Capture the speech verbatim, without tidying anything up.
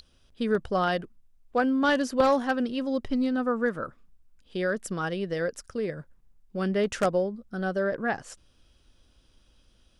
He replied, "One might as well have an evil opinion of a river. Here it's muddy, there it's clear. One day troubled, another at rest."